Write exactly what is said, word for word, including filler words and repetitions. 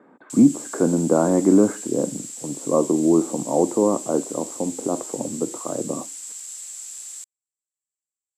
Tweets können daher gelöscht werden, und zwar sowohl vom Autor als auch vom Plattformbetreiber.